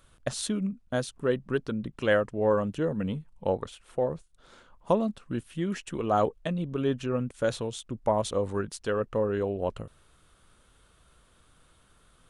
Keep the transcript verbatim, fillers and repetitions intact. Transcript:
As soon as Great Britain declared war on Germany, August fourth, Holland refused to allow any belligerent vessels to pass over its territorial water.